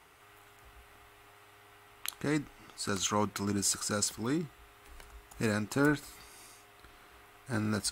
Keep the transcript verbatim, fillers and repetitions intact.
Okay, it says road deleted successfully. Hit enter, and let's